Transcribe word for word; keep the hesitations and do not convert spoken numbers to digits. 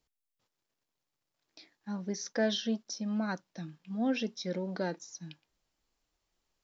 а вы скажите матом можете ругаться